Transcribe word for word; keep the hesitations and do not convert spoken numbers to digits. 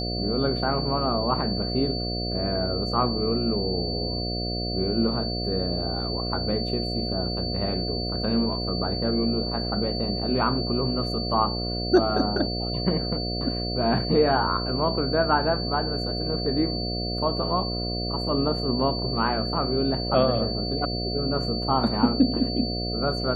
بيقول لك مش عارف مرة واحد بخيل آه، صاحبه بيقول له بيقول له هات آه، حباية شيبسي ف- فاديها له، فتاني م- فبعد كده بيقول له هات حباية تاني، قال له يا عم كلهم نفس الطعم. ف... فهي الموقف ده بعدها بعد ما سمعت النكتة دي بفترة حصل نفس الموقف معايا، وصاحبي بيقول لي هات حباية اه تاني، قلت له يا عم كلهم نفس الطعم يا عم. بس